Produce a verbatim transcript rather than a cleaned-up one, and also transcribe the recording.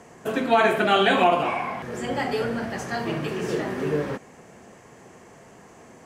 Plastic వారి విత్తనాలనే వాడదాం. నిజంగా దేవుడు మన కష్టాలు